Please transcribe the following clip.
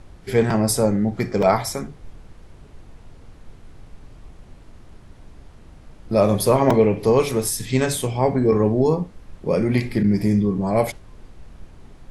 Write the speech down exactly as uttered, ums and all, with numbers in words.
فينها مثلا ممكن تبقى احسن. لا انا بصراحه ما جربتهاش، بس في ناس صحابي جربوها وقالوا لي الكلمتين دول، معرفش.